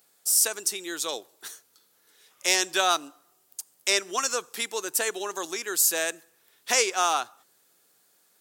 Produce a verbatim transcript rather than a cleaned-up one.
seventeen years old. And um, and one of the people at the table, one of our leaders said, hey, uh,